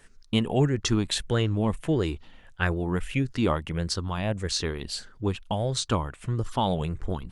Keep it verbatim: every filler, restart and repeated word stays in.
In order to explain more fully, I will refute the arguments of my adversaries, which all start from the following point.